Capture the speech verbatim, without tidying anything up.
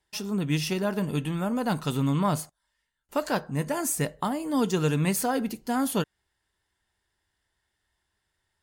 karşılığında bir şeylerden ödün vermeden kazanılmaz. Fakat nedense aynı hocaları mesai bittikten sonra